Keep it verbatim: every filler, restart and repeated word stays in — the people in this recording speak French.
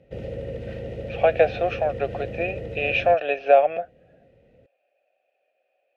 Fracasso change de côté et échange les armes.